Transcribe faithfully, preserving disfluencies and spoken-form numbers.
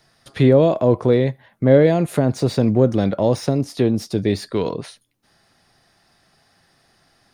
Peoa, Oakley, Marion, Francis, and Woodland all send students to these schools.